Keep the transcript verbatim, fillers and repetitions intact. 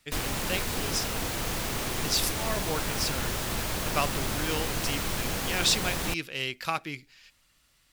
I think is, is far more concerned about the real deep meaning. Yeah, she might leave a copy